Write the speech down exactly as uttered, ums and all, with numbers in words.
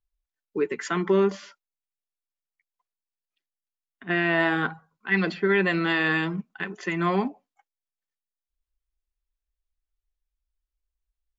with examples. Uh, I'm not sure, then uh, I would say no.